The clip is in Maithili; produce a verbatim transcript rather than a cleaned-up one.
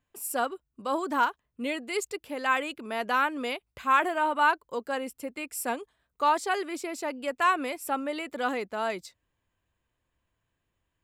सभ बहुधा निर्दिष्ट खेलाड़ीक मैदानमे ठाढ़ रहबाक ओकर स्थितिक सङ्ग कौशल विशेषज्ञतामे सम्मिलित रहैत अछि।